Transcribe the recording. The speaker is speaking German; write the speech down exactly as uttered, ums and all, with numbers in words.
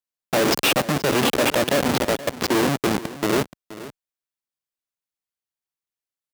Als Schattenberichterstatter unserer Fraktion bin ich froh,